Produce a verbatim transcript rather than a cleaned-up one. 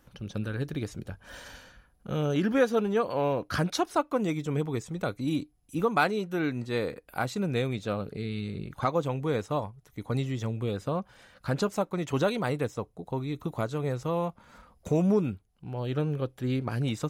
좀 전달을 해드리겠습니다. 어, 일부에서는요, 어, 간첩 사건 얘기 좀 해보겠습니다. 이, 이건 많이들 이제 아시는 내용이죠. 이 과거 정부에서, 특히 권위주의 정부에서 간첩 사건이 조작이 많이 됐었고, 거기 그 과정에서 고문, 뭐 이런 것들이 많이 있었,